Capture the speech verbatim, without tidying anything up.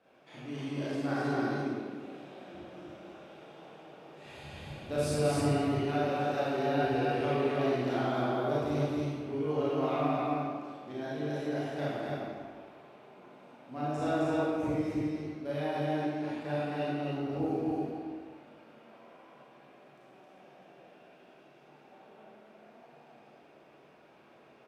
وصحبه أجمعين. درسنا في هذا البيان لقول الله تعالى وعظته بلوغ المرام من أدلة الأحكام. ما نزال في بيان أحكام الوضوء